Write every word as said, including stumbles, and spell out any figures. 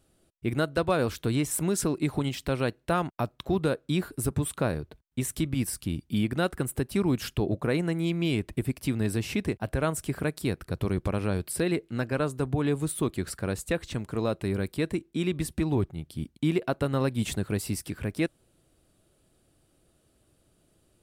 Игнат добавил, что есть смысл их уничтожать там, откуда их запускают. Искибицкий и Игнат констатируют, что Украина не имеет эффективной защиты от иранских ракет, которые поражают цели на гораздо более высоких скоростях, чем крылатые ракеты или беспилотники, или от аналогичных российских ракет,